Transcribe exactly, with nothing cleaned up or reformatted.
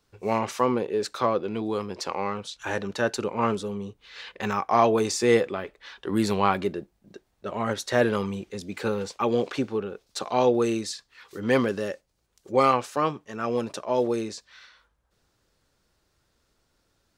where I'm from, it is called the New Wilmington Arms. I had them tattoo the arms on me, and I always said, like, the reason why I get the, the, the arms tatted on me is because I want people to, to always remember that where I'm from, and I wanted to always